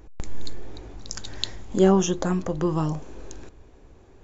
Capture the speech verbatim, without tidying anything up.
я уже там побывал